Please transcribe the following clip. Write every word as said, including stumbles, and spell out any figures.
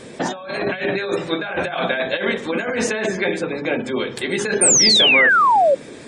So I deal with without a doubt that every whenever he says he's going to do something, he's going to do it. If he says he's going to be somewhere.